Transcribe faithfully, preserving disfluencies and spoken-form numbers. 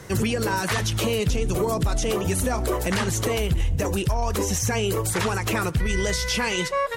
And realize that you can change the world by changing yourself. And understand that we all just the same. So when I count to three, let's change.